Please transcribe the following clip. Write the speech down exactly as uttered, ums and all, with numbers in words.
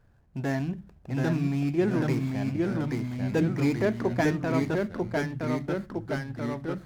Then, in then, the medial rotation, medial rotation, the greater trochanter of the trochanter of the trochanter of the